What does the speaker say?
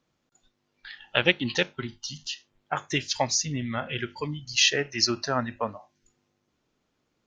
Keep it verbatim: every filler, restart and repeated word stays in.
Avec une telle politique, Arte France Cinéma est le premier guichet des auteurs indépendants.